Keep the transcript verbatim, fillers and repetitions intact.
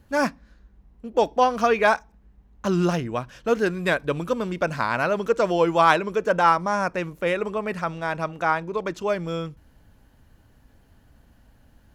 นะมึงปกป้องเขาอีกอะอะไรวะแล้วเดี๋ยวเนี่ยเดี๋ยวมึงก็มันมีปัญหานะแล้วมึงก็จะโวยวายแล้วมึงก็จะดราม่าเต็มเฟซแล้วมึงก็ไม่ทำงานทำการกูต้องไปช่วยมึง